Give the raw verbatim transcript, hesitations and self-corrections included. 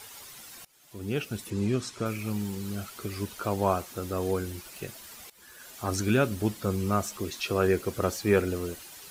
Внешность у нее, скажем, мягко жутковата довольно-таки, а взгляд будто насквозь человека просверливает.